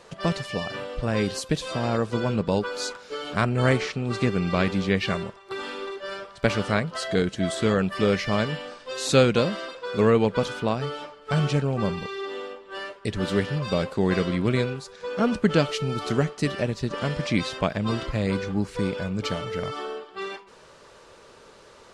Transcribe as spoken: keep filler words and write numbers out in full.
Butterfly played Spitfire of the Wonderbolts, and narration was given by D J Shamrock. Special thanks go to Søren Flersheim, Soda, the Robot Butterfly, and General Mumble. It was written by Corey W. Williams, and the production was directed, edited, and produced by Emerald Page, Wolfie, and the Jam Jar.